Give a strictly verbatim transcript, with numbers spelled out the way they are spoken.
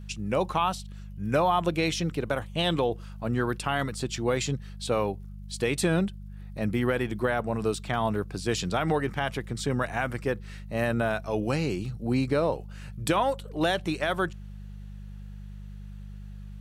No cost, no obligation. Get a better handle on your retirement situation. So stay tuned and be ready to grab one of those calendar positions. I'm Morgan Patrick, consumer advocate, and uh, away we go. Don't let the ever